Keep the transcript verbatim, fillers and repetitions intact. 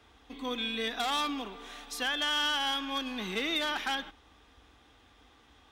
كل أمر سلام هي حتى